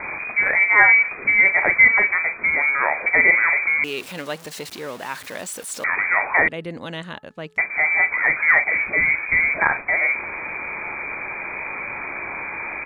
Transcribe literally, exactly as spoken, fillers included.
Kind of like the fifty-year-old actress that's still... I didn't want to have, like...